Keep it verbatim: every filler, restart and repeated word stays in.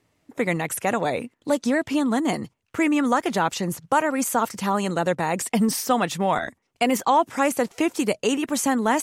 for your next getaway, like European linen, premium luggage options, buttery soft Italian leather bags, and so much more. And is all priced at fifty to eighty percent less